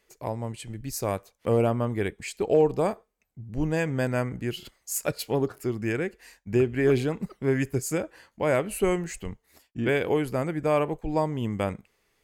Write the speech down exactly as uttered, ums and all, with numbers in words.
almam için bir, bir saat öğrenmem gerekmişti. Orada bu ne menem bir saçmalıktır diyerek debriyajın ve vitese bayağı bir sövmüştüm. Ve o yüzden de bir daha araba kullanmayayım ben